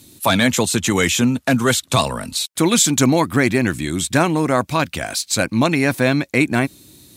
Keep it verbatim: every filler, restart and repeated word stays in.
financial situation, and risk tolerance. To listen to more great interviews, download our podcasts at Money F M eight ninety.